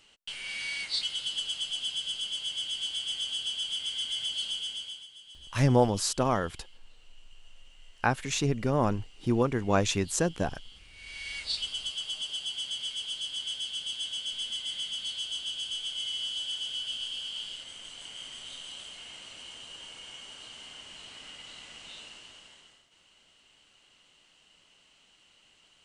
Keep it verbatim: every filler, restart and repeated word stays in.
I am almost starved. After she had gone, he wondered why she had said that.